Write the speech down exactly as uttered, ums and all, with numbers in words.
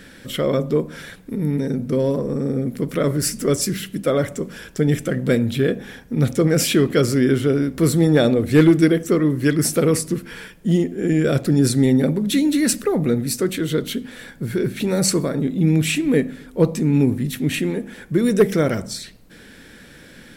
Trzeba do, do poprawy sytuacji w szpitalach, to, to niech tak będzie. Natomiast się okazuje, że pozmieniano wielu dyrektorów, wielu starostów, i, a tu nie zmienia, bo gdzie indziej jest problem w istocie rzeczy w finansowaniu i musimy o tym mówić, musimy, były deklaracje.